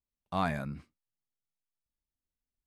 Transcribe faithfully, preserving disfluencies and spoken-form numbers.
iron.